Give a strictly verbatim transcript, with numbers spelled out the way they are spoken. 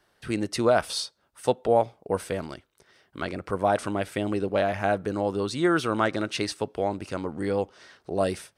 between the two F's, football or family. Am I going to provide for my family the way I have been all those years, or am I going to chase football and become a real life